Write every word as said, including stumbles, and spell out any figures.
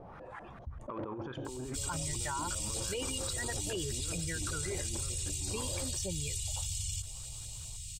Autobuses públicos. On your job, maybe turn a page in your career. Be continued.